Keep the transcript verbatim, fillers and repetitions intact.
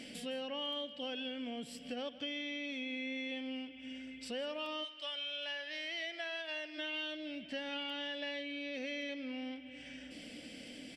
الصراط المستقيم صراط الذين أنعمت عليهم